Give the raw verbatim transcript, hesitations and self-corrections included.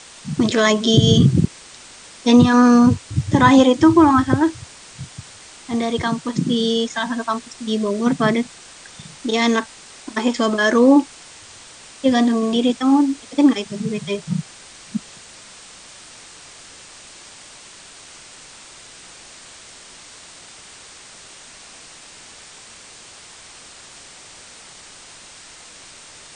muncul lagi. Dan yang terakhir itu kalau nggak salah dari kampus di salah satu kampus di Bogor tuh ada dia anak mahasiswa baru, dia gantungin diri. Kamu ikutin nggak itu berita itu?